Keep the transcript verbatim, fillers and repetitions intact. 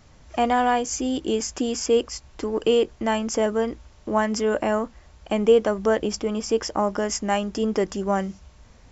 N R I C is T six two eight nine seven one zero L and date of birth is twenty six August nineteen thirty one